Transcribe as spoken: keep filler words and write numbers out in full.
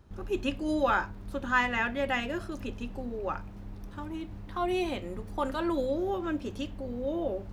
ก็ผิดที่กูอ่ะสุดท้ายแล้วใดๆก็คือผิดที่กูอ่ะเท่าที่เท่าที่เห็นทุกคนก็รู้ว่ามันผิดที่กู